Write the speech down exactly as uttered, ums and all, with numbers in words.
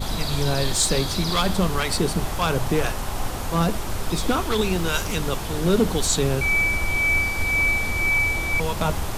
in the United States. He writes on racism quite a bit, but it's not really in the in the political sense about